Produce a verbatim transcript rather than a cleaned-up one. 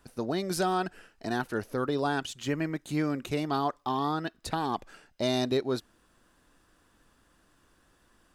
with the wings on, and after thirty laps, Jimmy McEwen came out on top, and it was